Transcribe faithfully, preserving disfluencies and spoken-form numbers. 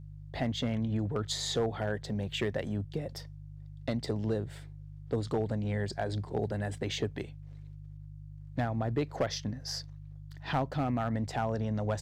pension, you worked so hard to make sure that you get and to live those golden years as golden as they should be. Now, my big question is, how come our mentality in the West